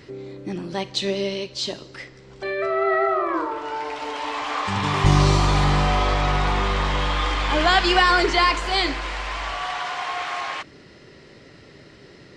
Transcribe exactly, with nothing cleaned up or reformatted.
an electric choke. I love you, Alan Jackson.